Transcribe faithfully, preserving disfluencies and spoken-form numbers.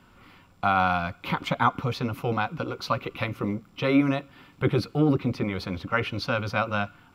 uh, capture output in a format that looks like it came from JUnit, because all the continuous integration servers out there